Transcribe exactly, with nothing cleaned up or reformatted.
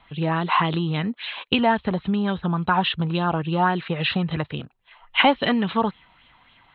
ريال حاليا إلى ثلاثمئة وثمانية عشر مليار ريال في عشرين ثلاثين، حيث أن فرص